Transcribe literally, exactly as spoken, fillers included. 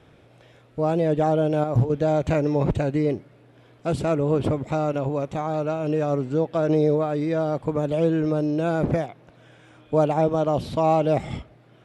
وأن يجعلنا هداة مهتدين. أسأله سبحانه وتعالى أن يرزقني وإياكم العلم النافع والعمل الصالح